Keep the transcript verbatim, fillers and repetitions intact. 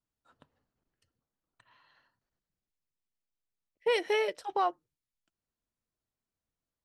회, 회 초밥.